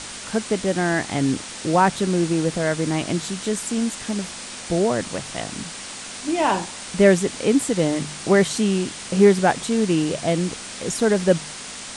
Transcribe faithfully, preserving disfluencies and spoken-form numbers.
cook the dinner and watch a movie with her every night, and she just seems kind of bored with him. Yeah. There's an incident where she hears about Judy, and sort of the